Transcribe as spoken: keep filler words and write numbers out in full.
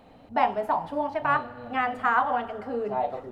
แบ่งเป็นสองช่วงใช่ปะงานเช้ากับงานกลางคืนใช่ก็คือ